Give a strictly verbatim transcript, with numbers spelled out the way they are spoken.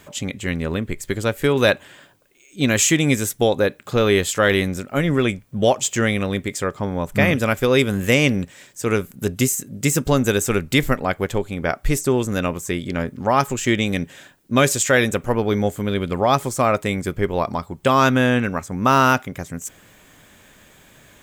watching it during the Olympics, because I feel that, you know, shooting is a sport that clearly Australians only really watch during an Olympics or a Commonwealth Games. Mm. And I feel even then, sort of the dis- disciplines that are sort of different, like we're talking about pistols and then obviously, you know, rifle shooting, and most Australians are probably more familiar with the rifle side of things with people like Michael Diamond and Russell Mark and Catherine.